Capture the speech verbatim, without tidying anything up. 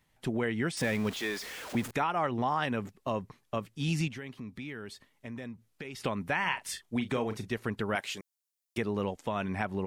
to where you're saying, which is we've got our line of, of, of easy drinking beers, and then based on that, we go into different directions, get a little fun and have a little